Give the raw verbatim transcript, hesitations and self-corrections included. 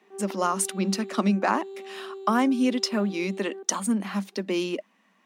of last winter coming back, I'm here to tell you that it doesn't have to be